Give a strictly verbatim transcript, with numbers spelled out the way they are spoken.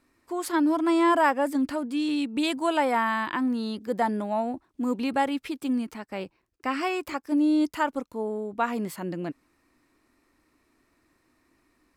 खौ सानहरनाया रागा जोंथाव दि बे गलाया आंनि गोदान न'आव मोब्लिबारि फिटिंनि थाखाय गाहाय थाखोनि थारफोरखौ बाहायनो सानदोंमोन!